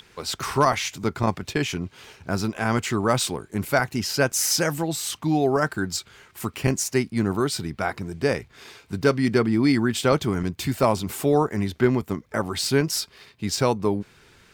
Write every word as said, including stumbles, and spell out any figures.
crushed the competition as an amateur wrestler. In fact, he set several school records for Kent State University back in the day. The W W E reached out to him in two thousand four, and he's been with them ever since. He's held the